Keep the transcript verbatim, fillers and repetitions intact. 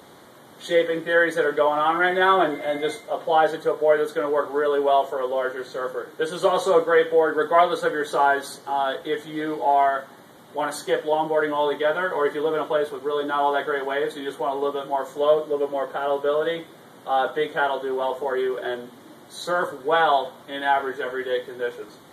shaping theories that are going on right now, and, and just applies it to a board that's going to work really well for a larger surfer. This is also a great board, regardless of your size. Uh, if you are want to skip longboarding altogether, or if you live in a place with really not all that great waves, and you just want a little bit more float, a little bit more paddleability, uh, Big Cat will do well for you and surf well in average everyday conditions.